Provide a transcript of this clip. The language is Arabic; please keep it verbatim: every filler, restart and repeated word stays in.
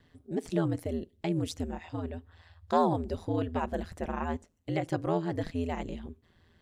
مثله مثل أي مجتمع حوله قاوم دخول بعض الاختراعات اللي اعتبروها دخيلة عليهم،